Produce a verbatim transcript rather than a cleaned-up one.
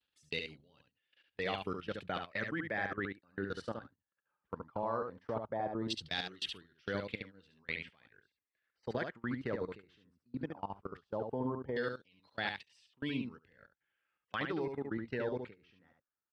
day one. They offer just about every battery under the sun, from car and truck batteries to batteries for your trail cameras and rangefinders. Select retail locations even offer cell phone repair and cracked screen repair. Find a local retail location at